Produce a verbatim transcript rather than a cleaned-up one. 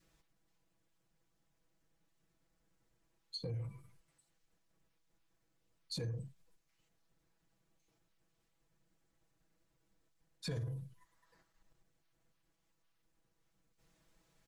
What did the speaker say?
Sì, sì, sì.